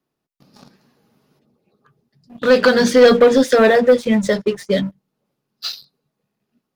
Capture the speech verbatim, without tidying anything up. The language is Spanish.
Reconocido por sus obras de ciencia ficción.